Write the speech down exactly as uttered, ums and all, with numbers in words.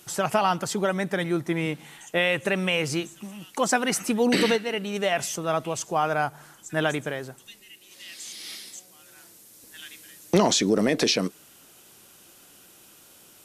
l'Atalanta sicuramente negli ultimi eh, tre mesi. Cosa avresti voluto vedere di diverso dalla tua squadra nella ripresa? No, sicuramente c'è